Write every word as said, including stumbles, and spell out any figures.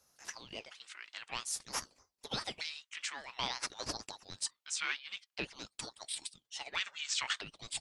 That's how we're looking for enterprise solution. The way that we control and manage the Microsoft documents is a very unique document control system. So the way that we extract documents